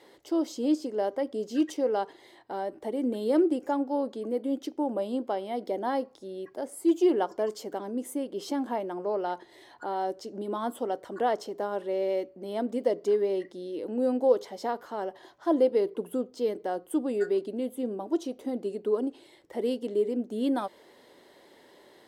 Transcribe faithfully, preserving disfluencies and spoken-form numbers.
Cho she shikla ta geji chola thari neyam di kango gi nedun chikpo mayin pa ya gyana ki ta siju laktar chedang mixe gi Shanghai nanglo la mimang chola thamra chedang re neyam di da dewe gi nguyongo chasha kha ha lebe tukzub chen ta zubu yube gi ne zu mangbu chi thön digi do ani thari gi lerim di na